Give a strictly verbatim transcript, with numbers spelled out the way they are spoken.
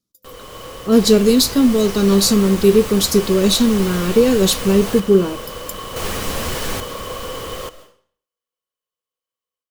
Els jardins que envolten el cementiri constitueixen una àrea d'esplai popular.